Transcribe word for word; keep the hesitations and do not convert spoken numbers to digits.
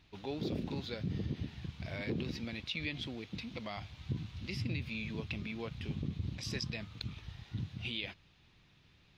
goals. Of course, uh, uh, those humanitarians who will think about this individual can be what to assess them here.